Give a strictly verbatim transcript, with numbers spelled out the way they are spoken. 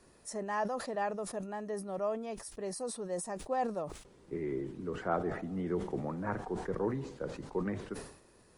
Senado, Gerardo Fernández Noroña expresó su desacuerdo. Eh, los ha definido como narcoterroristas y con esto